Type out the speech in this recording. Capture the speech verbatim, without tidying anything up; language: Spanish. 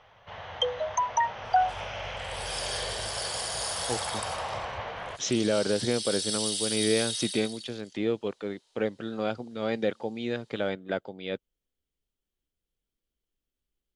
Ok. Sí, la verdad es que me parece una muy buena idea. Sí tiene mucho sentido porque, por ejemplo, no va, a- no va a vender comida, que la, ven- la comida